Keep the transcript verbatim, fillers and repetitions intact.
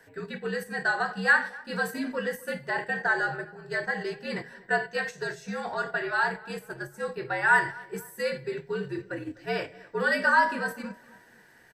क्योंकि पुलिस ने दावा किया कि वसीम पुलिस से डरकर तालाब में कूद गया था, लेकिन प्रत्यक्षदर्शियों और परिवार के सदस्यों के बयान इससे बिल्कुल विपरीत है। उन्होंने कहा कि वसीम